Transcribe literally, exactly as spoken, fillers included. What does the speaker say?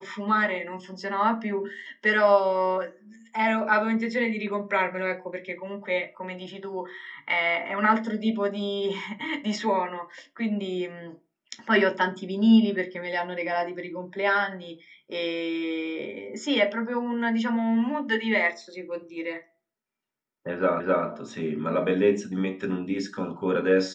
fumare non funzionava più, però ero- avevo intenzione di ricomprarmelo, ecco, perché comunque, come dici tu, è, è un altro tipo di, di suono, quindi mh, poi ho tanti vinili perché me li hanno regalati per i compleanni e sì, è proprio un, diciamo, un mood diverso, si può dire. Esatto, esatto, sì, ma la bellezza di mettere un disco ancora adesso